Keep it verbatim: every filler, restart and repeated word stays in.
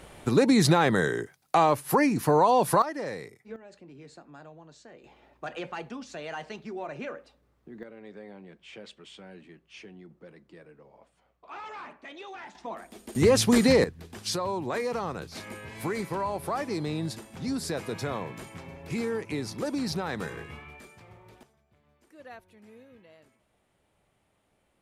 Libby Znaimer, a free-for-all Friday. You're asking to hear something I don't want to say. But if I do say it, I think you ought to hear it. You got anything on your chest besides your chin, you better get it off. All right, then you asked for it. Yes, we did. So lay it on us. Free-for-all Friday means you set the tone. Here is Libby Znaimer. Good afternoon, and